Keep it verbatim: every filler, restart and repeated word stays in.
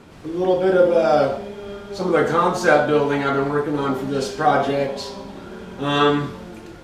A little bit of uh, some of the concept building I've been working on for this project. Um,